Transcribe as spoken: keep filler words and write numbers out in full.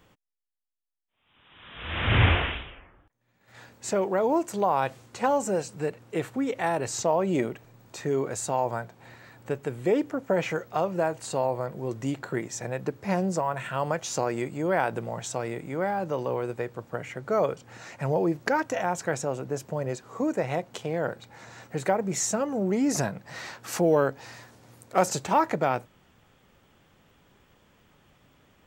So Raoult's law tells us that if we add a solute to a solvent, that the vapor pressure of that solvent will decrease, and it depends on how much solute you add. The more solute you add, the lower the vapor pressure goes. And what we've got to ask ourselves at this point is, who the heck cares? There's got to be some reason for us to talk about